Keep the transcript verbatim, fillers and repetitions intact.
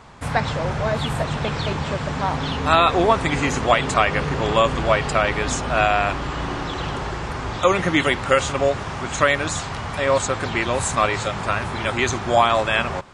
Special? Why is he such a big feature of the park? Uh, well, one thing is he's a white tiger. People love the white tigers. Uh, Odin can be very personable with trainers. He also can be a little snotty sometimes. You know, he is a wild animal.